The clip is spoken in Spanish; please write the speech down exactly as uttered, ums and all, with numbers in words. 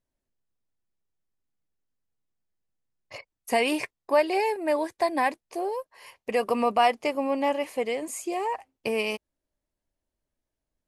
¿Sabéis cuáles me gustan harto? Pero como parte, como una referencia.